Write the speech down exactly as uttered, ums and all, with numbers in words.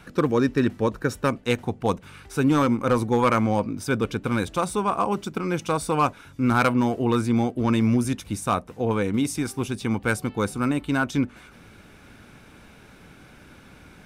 voditelj podcasta Ekopod. Sa njom razgovaramo sve do četrnaest časova, a od četrnaest časova naravno ulazimo u onaj muzički sat ove emisije. Slušat ćemo pesme koje su na neki način